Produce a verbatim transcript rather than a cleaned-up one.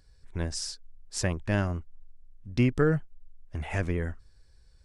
Darkness sank down, deeper and heavier.